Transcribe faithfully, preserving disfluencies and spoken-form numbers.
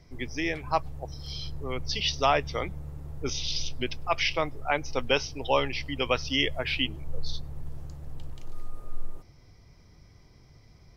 gesehen habe auf äh, zig Seiten, ist mit Abstand eins der besten Rollenspiele, was je erschienen ist.